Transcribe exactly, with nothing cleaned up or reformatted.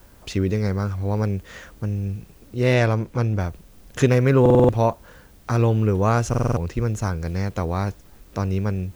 ชีวิตยังไงบ้างครับเพราะว่ามันมันแย่แล้วมันแบบคือในไม่รู้เพราะอารมณ์หรือว่าสมองที่มันสั่งกันแน่แต่ว่าตอนนี้มัน